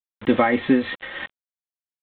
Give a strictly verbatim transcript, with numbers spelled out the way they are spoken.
devices.